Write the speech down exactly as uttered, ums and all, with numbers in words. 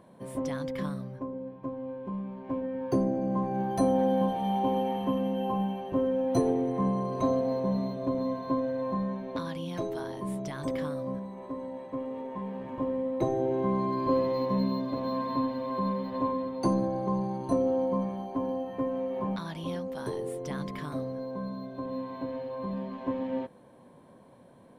dot com.